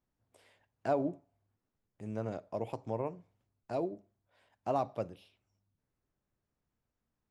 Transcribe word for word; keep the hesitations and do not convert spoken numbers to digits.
او ان انا اروح اتمرن، او العب بادل.